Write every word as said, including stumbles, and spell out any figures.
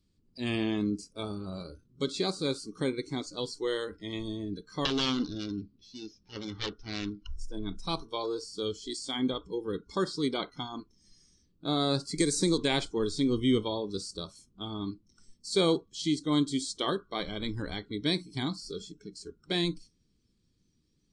And uh, but she also has some credit accounts elsewhere and a car loan, and she's having a hard time staying on top of all this. So she signed up over at Parsley dot com uh, to get a single dashboard, a single view of all of this stuff. Um, so she's going to start by adding her Acme bank accounts. So she picks her bank.